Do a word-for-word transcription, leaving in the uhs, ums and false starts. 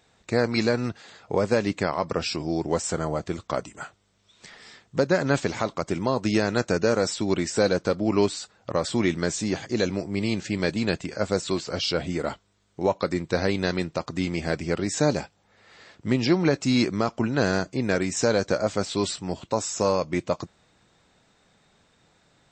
كاملا، وذلك عبر الشهور والسنوات القادمة. بدأنا في الحلقة الماضية نتدارس رسالة بولس رسول المسيح إلى المؤمنين في مدينة أفسس الشهيرة، وقد انتهينا من تقديم هذه الرسالة. من جملة ما قلنا إن رسالة أفسس مختصة بتقديم